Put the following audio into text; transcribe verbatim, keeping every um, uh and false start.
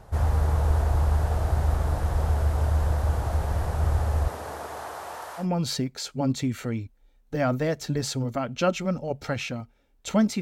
one one six, one two three. They are there to listen without judgment or pressure, twenty